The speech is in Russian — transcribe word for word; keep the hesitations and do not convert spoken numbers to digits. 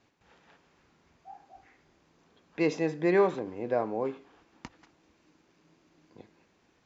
песня с березами и домой